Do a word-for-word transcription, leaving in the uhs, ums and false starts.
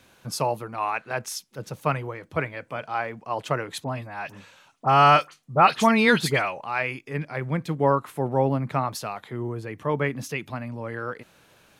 solved or not. That's that's a funny way of putting it, but I I'll try to explain that. Uh, about twenty years ago, I in, I went to work for Roland Comstock, who was a probate and estate planning lawyer